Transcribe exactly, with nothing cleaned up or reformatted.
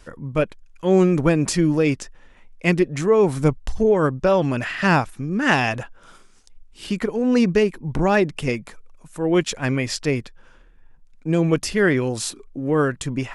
but owned when too late, and it drove the poor bellman half mad. He could only bake bride cake, for which I may state no materials were to be